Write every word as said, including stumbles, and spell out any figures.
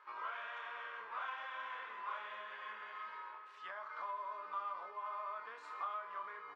Fier comme un roi d'Espagne,